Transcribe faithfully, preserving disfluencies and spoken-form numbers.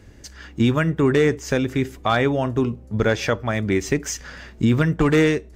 Even today itself, if I want to brush up my basics, even today